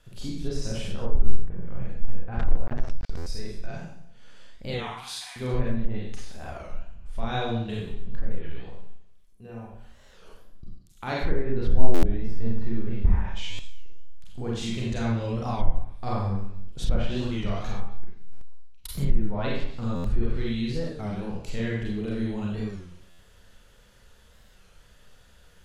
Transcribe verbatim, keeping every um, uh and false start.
keep this session open. We're going to go ahead and hit Apple Ads, so save that. And I'll just go ahead and hit uh, File New, and create a new one. Now, I created this wobble base into a patch, which you can download off um, specialty dot com. If you like, um, feel free to use it. I don't care. Do whatever you want to do.